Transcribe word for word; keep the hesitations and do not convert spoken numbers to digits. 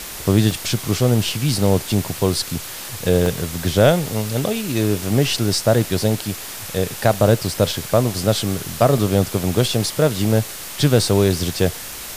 powiedzieć, przypruszonym siwizną odcinku Polski w grze. No i w myśl starej piosenki kabaretu starszych panów z naszym bardzo wyjątkowym gościem sprawdzimy, czy wesołe jest życie